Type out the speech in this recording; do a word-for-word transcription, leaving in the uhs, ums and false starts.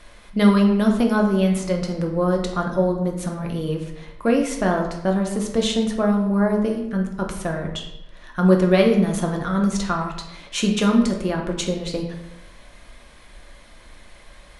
Knowing nothing of the incident in the wood on Old Midsummer Eve, Grace felt that her suspicions were unworthy and absurd, and with the readiness of an honest heart, she jumped at the opportunity